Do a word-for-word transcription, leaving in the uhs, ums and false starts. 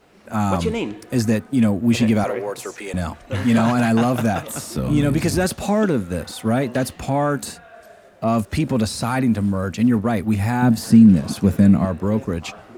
Um, What's your name? Is that, you know, we should okay, give out sorry. awards for P and L, you know, and I love that, so you know, because that's part of this, right? That's part of people deciding to merge. And you're right, we have seen this within our brokerage.